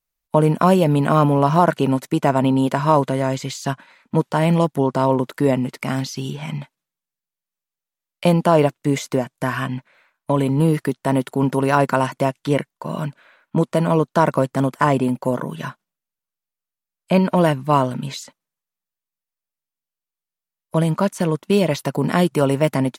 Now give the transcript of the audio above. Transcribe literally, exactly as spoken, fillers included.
Olin aiemmin aamulla harkinnut pitäväni niitä hautajaisissa, mutta en lopulta ollut kyennytkään siihen. En taida pystyä tähän. Olin nyyhkyttänyt, kun tuli aika lähteä kirkkoon, mutta en ollut tarkoittanut äidin koruja. En ole valmis. Olin katsellut vierestä, kun äiti oli vetänyt